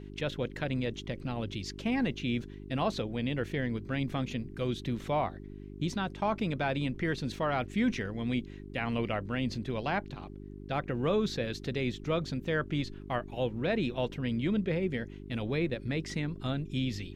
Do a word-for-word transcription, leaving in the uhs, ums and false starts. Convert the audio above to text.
just what cutting-edge technologies can achieve and also when interfering with brain function goes too far. He's not talking about Ian Pearson's far-out future when we download our brains into a laptop. Doctor Rose says today's drugs and therapies are already altering human behavior in a way that makes him uneasy.